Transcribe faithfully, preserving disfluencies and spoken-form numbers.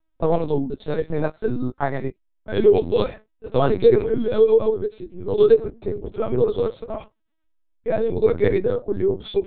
برضه بتشاركني نفس الحاجة دي. قال لي والله طبعا الجري مهم أوي أوي أوي، بس الموضوع ده كنت كنت بعمله وأنا صغير الصراحة. يعني موضوع الجري ده كل يوم الصبح